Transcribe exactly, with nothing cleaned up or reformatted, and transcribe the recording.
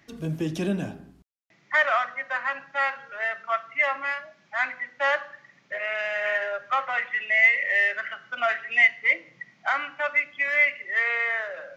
بن پیکرنه هر آنجی به هم سر پارتی همه همجی سر قضا جنه رخصنا جنه ام tabii ki